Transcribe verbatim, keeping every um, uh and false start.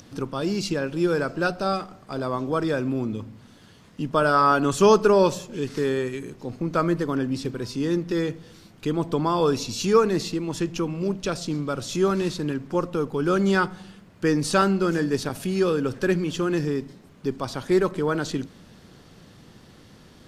Nuestro país y al Río de la Plata a la vanguardia del mundo. Y para nosotros, este, conjuntamente con el vicepresidente, que hemos tomado decisiones y hemos hecho muchas inversiones en el puerto de Colonia, pensando en el desafío de los tres millones de, de pasajeros que van a circular.